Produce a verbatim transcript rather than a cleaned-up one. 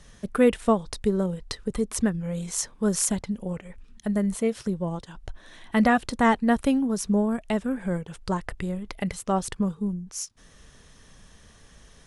A great vault below it, with its memories, was set in order, and then safely walled up, and after that nothing was more ever heard of Blackbeard and his lost Mohuns.